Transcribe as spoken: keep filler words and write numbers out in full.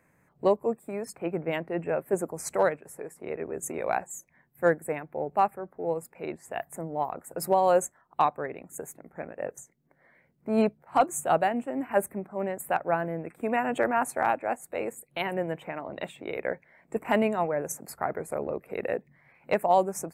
Local queues take advantage of physical storage associated with Z O S. For example, buffer pools, page sets, and logs, as well as operating system primitives. The pub sub-engine has components that run in the queue manager master address space and in the channel initiator, depending on where the subscribers are located. If all the subscribers